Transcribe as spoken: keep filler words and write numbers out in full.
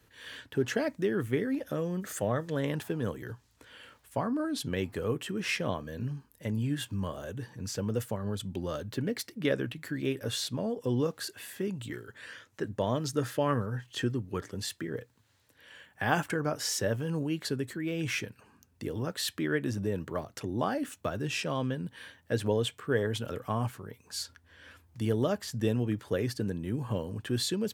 To attract their very own farmland familiar, farmers may go to a shaman and use mud and some of the farmer's blood to mix together to create a small Uruks figure that bonds the farmer to the woodland spirit. After about seven weeks of the creation, the Uruks spirit is then brought to life by the shaman, as well as prayers and other offerings. The Uruks then will be placed in the new home to assume its